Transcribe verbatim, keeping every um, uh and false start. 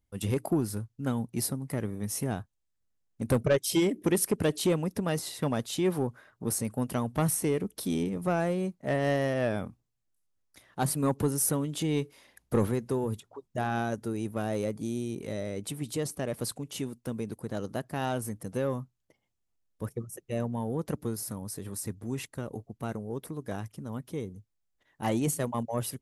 De recusa. Não, isso eu não quero vivenciar. Então, para ti, por isso que para ti é muito mais chamativo você encontrar um parceiro que vai é, assumir uma posição de provedor, de cuidado e vai ali é, dividir as tarefas contigo também do cuidado da casa, entendeu? Porque você quer uma outra posição, ou seja, você busca ocupar um outro lugar que não aquele. Aí essa é uma amostra